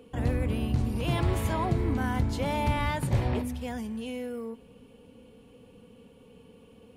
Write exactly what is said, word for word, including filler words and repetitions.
Hurting him so much as it's killing you.